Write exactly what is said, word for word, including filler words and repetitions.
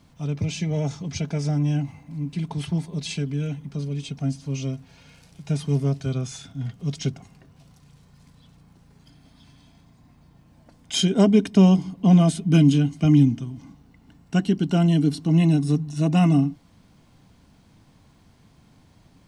ale prosiła o przekazanie kilku słów od siebie i pozwolicie Państwo, że te słowa teraz odczytam. Czy aby kto o nas będzie pamiętał? Takie pytanie we wspomnieniach zadana